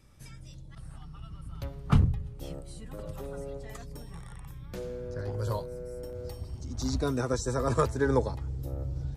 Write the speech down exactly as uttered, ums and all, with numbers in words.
じゃあ行きましょう。いちじかんで果たして魚が釣れるのか。